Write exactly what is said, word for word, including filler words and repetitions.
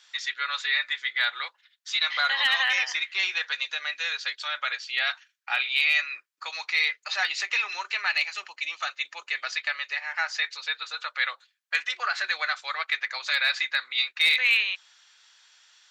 Al principio no sé identificarlo. Sin embargo, tengo que decir que independientemente del sexo me parecía alguien como que, o sea, yo sé que el humor que maneja es un poquito infantil porque básicamente es jaja, sexo, sexo, sexo, pero el tipo lo hace de buena forma, que te causa gracia y también que... Sí.